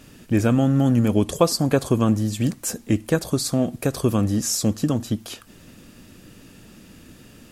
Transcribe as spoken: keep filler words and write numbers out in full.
Les amendements numéros trois cent quatre-vingt-dix-huit et quatre cent quatre-vingt-dix sont identiques.